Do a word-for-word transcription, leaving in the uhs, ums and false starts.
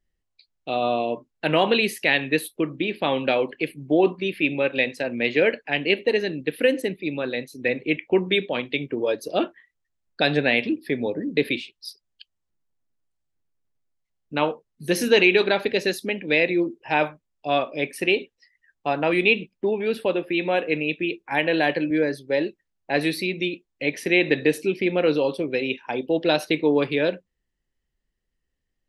uh, anomaly scan, this could be found out if both the femur lengths are measured. And if there is a difference in femur lengths, then it could be pointing towards a congenital femoral deficiency. Now, this is the radiographic assessment where you have uh, X-ray. Uh, now you need two views for the femur, an A P and a lateral view as well. As you see the X-ray, the distal femur is also very hypoplastic over here.